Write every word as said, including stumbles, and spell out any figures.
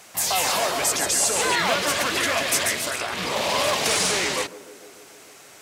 I'll harvest your soul. Never forget. The name of